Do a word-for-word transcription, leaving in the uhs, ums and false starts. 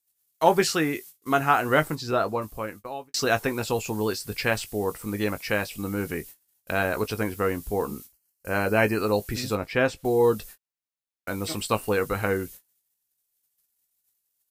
obviously Manhattan references that at one point, but obviously I think this also relates to the chessboard from the game of chess from the movie, uh, which I think is very important. Uh, the idea that they're all pieces on a chessboard, and there's some stuff later about how